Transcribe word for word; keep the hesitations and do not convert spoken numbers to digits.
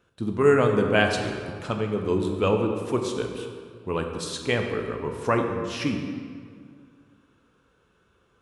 To the bird on the basket, the coming of those velvet footsteps were like the scamper of a frightened sheep.